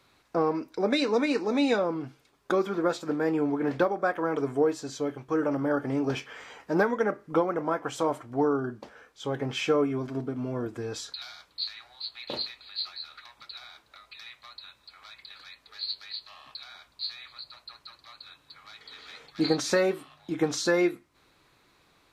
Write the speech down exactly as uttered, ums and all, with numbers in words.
Um, let me let me let me um go through the rest of the menu, and we're going to double back around to the voices so I can put it on American English, and then we're going to go into Microsoft Word so I can show you a little bit more of this. You can save. You can save